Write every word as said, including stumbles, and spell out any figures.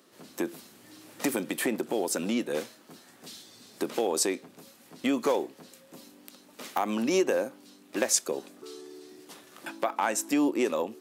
the difference between the boss and leader. The boss say, you go. I'm leader, let's go. But I still, you know,